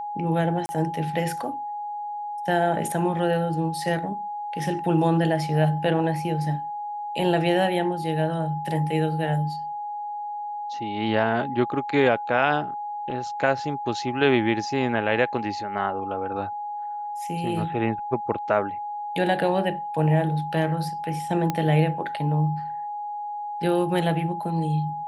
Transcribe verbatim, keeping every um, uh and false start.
lugar bastante fresco. Está, estamos rodeados de un cerro, que es el pulmón de la ciudad, pero aún así, o sea, en la vida habíamos llegado a treinta y dos grados. Sí, ya, yo creo que acá es casi imposible vivir sin el aire acondicionado, la verdad. Si no, Sí, sería insoportable. yo le acabo de poner a los perros precisamente el aire porque no, yo me la vivo con mi